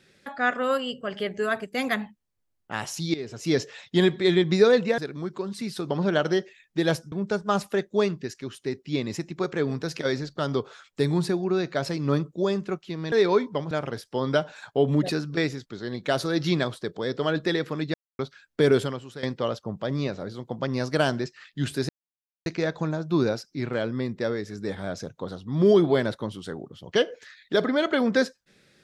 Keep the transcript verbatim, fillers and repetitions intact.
carro y cualquier duda que tengan. Así es, así es. Y en el, en el video del día, ser muy concisos, vamos a hablar de, de las preguntas más frecuentes que usted tiene, ese tipo de preguntas que a veces cuando tengo un seguro de casa y no encuentro quién me de hoy, vamos a la responda, o muchas veces, pues en el caso de Gina, usted puede tomar el teléfono y llamarlos, pero eso no sucede en todas las compañías, a veces son compañías grandes y usted se se queda con las dudas y realmente a veces deja de hacer cosas muy buenas con sus seguros, ¿ok? Y la primera pregunta es,